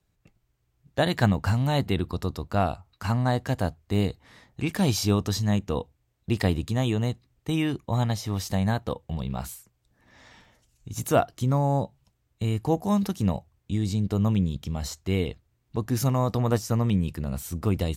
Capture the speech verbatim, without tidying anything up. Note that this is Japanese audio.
誰かの考えていることとか考え方って理解しようとしないと理解できないよねっていうお話をしたいなと思います。実は昨日、えー、高校の時の友人と飲みに行きまして、僕その友達と飲みに行くのがすっごい大好